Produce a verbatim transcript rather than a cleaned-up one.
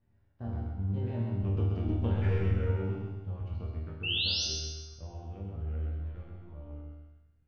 Neviem. No to, to úplne hovoríme o toho, čo sa týka teda práce. Ale zrovna, že ja to nerobím, ale